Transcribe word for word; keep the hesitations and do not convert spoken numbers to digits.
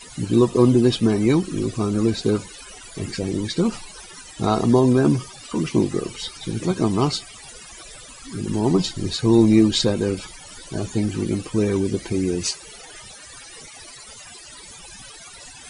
If you look under this menu, you'll find a list of exciting stuff, uh, among them functional groups. So if you click on that, in a moment, this whole new set of uh, things we can play with appears.